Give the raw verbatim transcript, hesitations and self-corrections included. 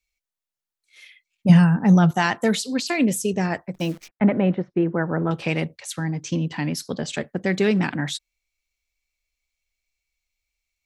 Yeah, I love that. There's, we're starting to see that, I think, and it may just be where we're located because we're in a teeny tiny school district, but they're doing that in our